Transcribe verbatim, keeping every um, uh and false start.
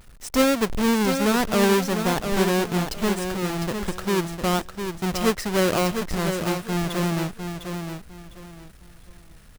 Still, the pain is not always of that bitter, intense kind that precludes thought and takes away all capacity for enjoyment.